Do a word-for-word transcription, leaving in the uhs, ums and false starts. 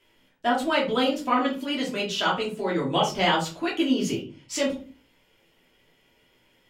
That's why Blaine's Farm and Fleet has made shopping for your must-haves quick and easy. Simply